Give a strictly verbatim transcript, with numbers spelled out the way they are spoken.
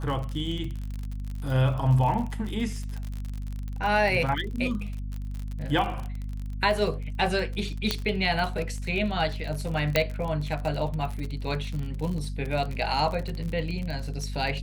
Demokratie äh, am Wanken ist. Ei, weil, ja. Also, also ich, ich bin ja noch extremer, ich, also mein Background, ich habe halt auch mal für die deutschen Bundesbehörden gearbeitet in Berlin, also das vielleicht